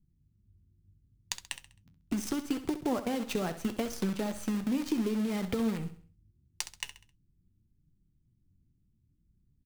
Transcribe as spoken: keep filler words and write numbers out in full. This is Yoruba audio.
ìsọtí púpọ̀ ẹ̀jọ àti ẹ̀sùn já sí méjìléníàádọ́rin.